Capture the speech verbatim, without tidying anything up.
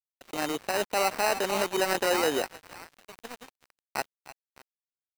Finalizar esta bajada tenéis el kilómetro diez ya.